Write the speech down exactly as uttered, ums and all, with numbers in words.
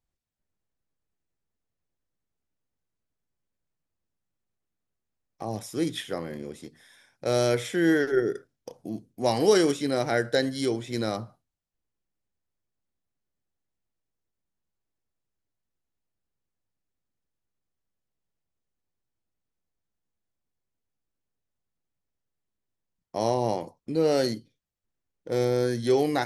啊，Switch 上面的游戏，呃，是网网络游戏呢，还是单机游戏呢？哦，那呃，有哪